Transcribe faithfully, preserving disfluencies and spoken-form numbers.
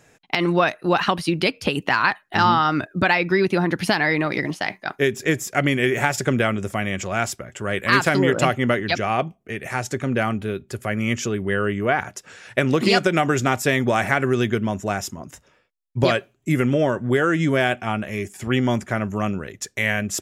and what, what helps you dictate that. Mm-hmm. Um, but I agree with you one hundred percent. I already know what you're going to say. Go. It's, it's, I mean, it has to come down to the financial aspect, right? Anytime Absolutely. You're talking about your yep. job, it has to come down to, to financially, where are you at? And looking yep. at the numbers, not saying, well, I had a really good month last month, but yep. even more, where are you at on a three month kind of run rate? And